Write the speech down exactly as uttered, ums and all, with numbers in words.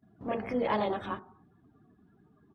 มันคืออะไรนะคะ